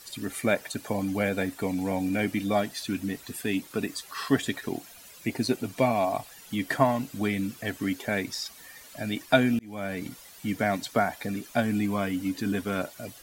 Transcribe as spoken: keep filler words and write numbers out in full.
to reflect upon where they've gone wrong. Nobody likes to admit defeat, but it's critical, because at the bar you can't win every case, and the only way you bounce back and the only way you deliver a